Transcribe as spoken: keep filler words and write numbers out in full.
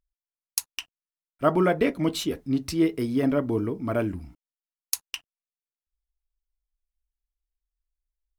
Rabolo adek mochiek nitie e yien rabolo maralum.